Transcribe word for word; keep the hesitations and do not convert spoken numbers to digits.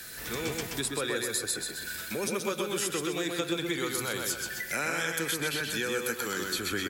Ну, бесполезно, сосед. Можно подумать, что вы мои ходы наперед знаете. А, это уж наше дело такое, чужие